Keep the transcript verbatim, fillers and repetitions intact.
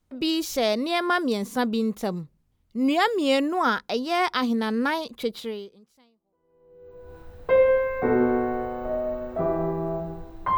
bi hyɛ nneɛma mmiɛnsa bi ntam. Nnua mmienu a ɛyɛ ahenanan twetwere nkyɛn.